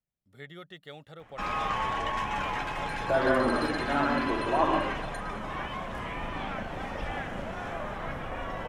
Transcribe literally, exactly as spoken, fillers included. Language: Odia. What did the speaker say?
ଭିଡିଓଟି କେଉଁଠାରୁ ପଠାଯାଇଛି?